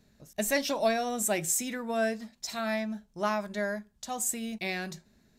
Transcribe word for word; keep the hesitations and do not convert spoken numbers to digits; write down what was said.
Essential oils like cedarwood, thyme, lavender, tulsi, and